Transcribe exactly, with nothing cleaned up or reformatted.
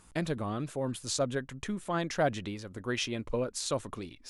Antigone forms the subject of two fine tragedies of the Grecian poet Sophocles.